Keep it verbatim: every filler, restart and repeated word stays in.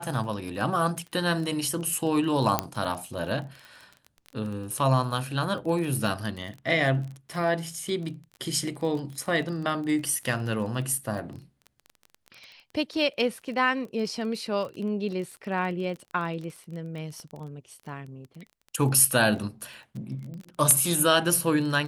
havalı geliyor. Ama antik dönemlerin işte bu soylu olan tarafları e, falanlar filanlar, o yüzden hani eğer tarihçi bir kişilik olsaydım ben Büyük İskender olmak isterdim. Peki eskiden yaşamış o İngiliz kraliyet ailesine mensup olmak ister miydin? Çok isterdim. Asilzade soyundan